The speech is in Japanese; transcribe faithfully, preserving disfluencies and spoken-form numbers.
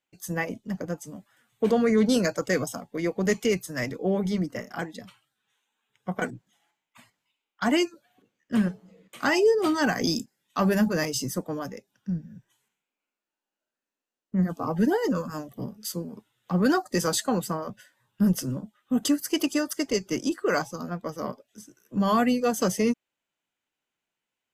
つない、なんか立つの。子供よにんが例えばさ、こう横で手つないで扇みたいなのあるじゃん。わかる？あれ、うん。ああいうのならいい。危なくないし、そこまで。うん。うんやっぱ危ないのはなんか、そう。危なくてさ、しかもさ、なんつうのほら気をつけて気をつけてって、いくらさ、なんかさ、周りがさ、先